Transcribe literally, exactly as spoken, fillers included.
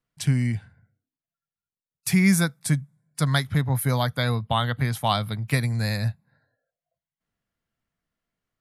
to tease it to to make people feel like they were buying a P S five and getting their